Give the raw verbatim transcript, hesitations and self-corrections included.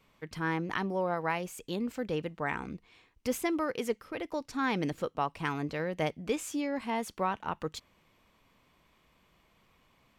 Time, I'm Laura Rice, in for David Brown. December is a critical time in the football calendar that this year has brought opportunity.